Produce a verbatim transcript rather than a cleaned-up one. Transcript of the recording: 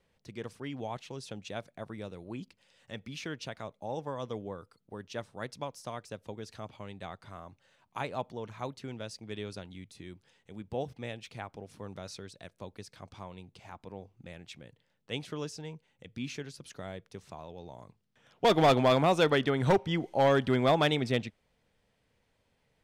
to get a free watch list from Jeff every other week. And be sure to check out all of our other work where Jeff writes about stocks at focus compounding dot com. I upload how-to investing videos on YouTube, and we both manage capital for investors at Focus Compounding Capital Management. Thanks for listening, and be sure to subscribe to follow along. Welcome, welcome, welcome. How's everybody doing? Hope you are doing well. My name is Andrew.